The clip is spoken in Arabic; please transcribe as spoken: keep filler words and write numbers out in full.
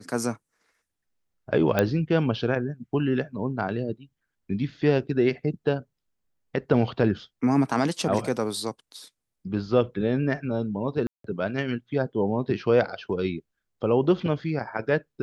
كذا. ايوه، عايزين كده المشاريع اللي احنا كل اللي احنا قلنا عليها دي نضيف فيها كده ايه حته حته مختلفه. ما هو ما اتعملتش قبل او كده بالظبط. بالظبط، لان احنا المناطق اللي هتبقى نعمل فيها هتبقى مناطق شويه عشوائيه، فلو ضفنا فيها حاجات